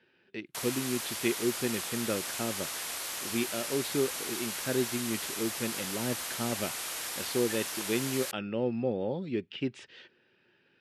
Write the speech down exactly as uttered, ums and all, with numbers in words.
calling you to say open a Tyndall cover. We are also encouraging you to open a life cover so that when you are no more, your kids